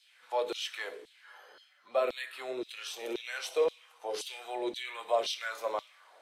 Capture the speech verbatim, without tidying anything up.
podrške, bar neki unutrašnji ili nešto, pošto ovo ludilo baš ne znam,